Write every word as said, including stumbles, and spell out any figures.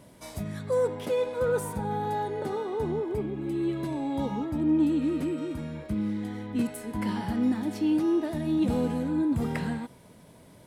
いつか馴染んだ夜の